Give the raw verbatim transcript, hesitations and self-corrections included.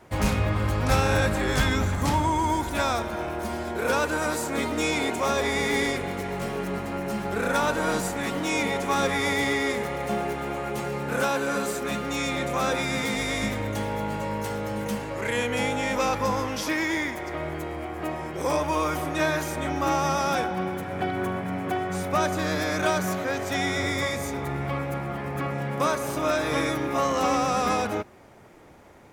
На этих кухнях радостные дни твои, радостные дни твои, радостные дни твои. Времени вагон жить, обувь не снимай, спать и расходиться по своим палатам.